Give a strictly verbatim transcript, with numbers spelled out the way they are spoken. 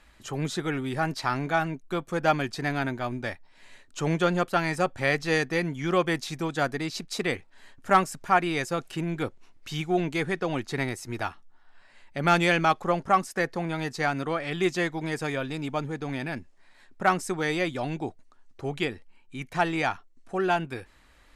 종식을 위한 장관급 회담을 진행하는 가운데 종전협상에서 배제된 유럽의 지도자들이 십칠 일 프랑스 파리에서 긴급 비공개 회동을 진행했습니다. 에마뉘엘 마크롱 프랑스 대통령의 제안으로 엘리제궁에서 열린 이번 회동에는 프랑스 외에 영국, 독일, 이탈리아, 폴란드,